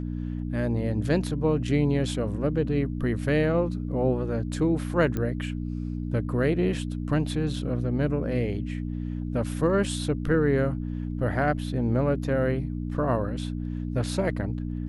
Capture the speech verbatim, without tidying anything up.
and the invincible genius of liberty prevailed over the two Fredericks, the greatest princes of the Middle Age, the first superior perhaps in military prowess, the second